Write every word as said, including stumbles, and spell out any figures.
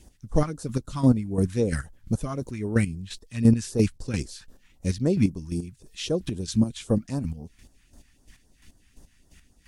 The products of the colony were there, methodically arranged and in a safe place, as may be believed, sheltered as much from animals